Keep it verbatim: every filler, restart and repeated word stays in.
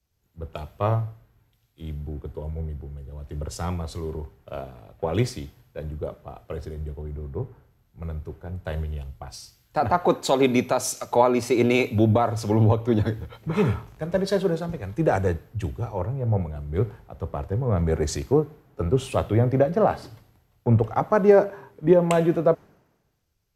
betapa Ibu Ketua Umum Ibu Megawati bersama seluruh uh, koalisi dan juga Pak Presiden Joko Widodo menentukan timing yang pas. Tak nah, takut soliditas koalisi ini bubar sebelum waktunya? Begini, kan tadi saya sudah sampaikan, tidak ada juga orang yang mau mengambil atau partai mau mengambil risiko tentu sesuatu yang tidak jelas. Untuk apa dia dia maju tetap